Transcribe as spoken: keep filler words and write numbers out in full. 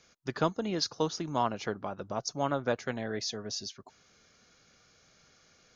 The company is closely monitored by the Botswana Veterinary Services Regulator.